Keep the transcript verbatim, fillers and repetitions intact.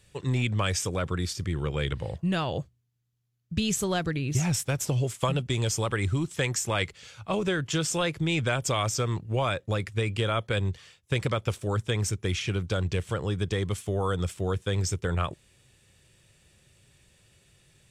don't need my celebrities to be relatable. No. Be celebrities. Yes, that's the whole fun of being a celebrity. Who thinks like, oh, they're just like me. That's awesome. What? Like they get up and think about the four things that they should have done differently the day before and the four things that they're not